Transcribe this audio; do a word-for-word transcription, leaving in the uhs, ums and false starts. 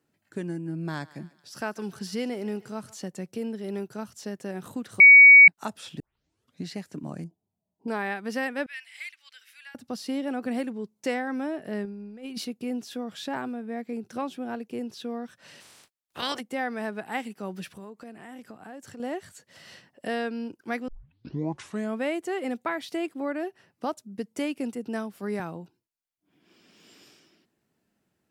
kunnen maken. Het gaat om gezinnen in hun kracht zetten, kinderen in hun kracht zetten en goed groeien. Absoluut. Je zegt het mooi. Nou ja, we, zijn, we hebben een heleboel de revue laten passeren en ook een heleboel termen. Uh, medische kindzorg, samenwerking, transmurale kindzorg. Al die termen hebben we eigenlijk al besproken en eigenlijk al uitgelegd. Um, maar ik wil voor jou weten, in een paar steekwoorden, wat betekent dit nou voor jou?